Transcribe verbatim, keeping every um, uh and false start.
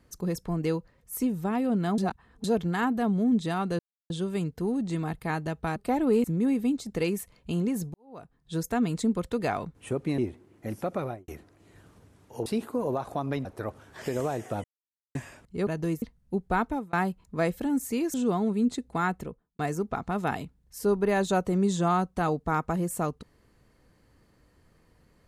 respondeu se vai ou não a Jornada Mundial da Juventude marcada para dois mil e vinte e três em Lisboa, justamente em Portugal. Eu penso ir, o Papa vai ir. O Francisco ou vai Juan veinticuatro, pero vai o Papa. Eu para dois, o Papa vai, vai Francisco João vinte e quatro, mas o Papa vai. Sobre a J M J, o Papa ressaltou